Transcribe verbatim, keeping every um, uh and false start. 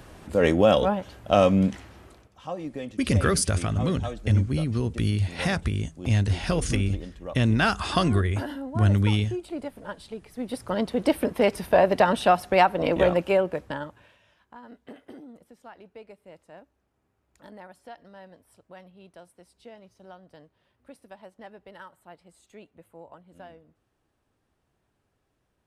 very well. Right. Um, how are you going to we can grow stuff on the moon, and we will be happy and healthy and not hungry uh, well, when it's we... It's hugely different, actually, because we've just gone into a different theatre further down Shaftesbury Avenue. We're yeah. in the Gielgud now. Um, it's a slightly bigger theatre, and there are certain moments when he does this journey to London. Christopher has never been outside his street before on his mm. own.